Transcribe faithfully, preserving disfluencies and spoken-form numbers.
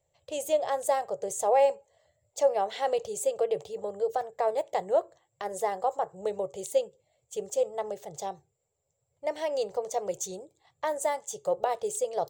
thì riêng An Giang có tới sáu em. Trong nhóm hai mươi thí sinh có điểm thi môn ngữ văn cao nhất cả nước, An Giang góp mặt mười một thí sinh, chiếm trên năm mươi phần trăm. Năm hai nghìn không trăm mười chín, An Giang chỉ có ba thí sinh lọt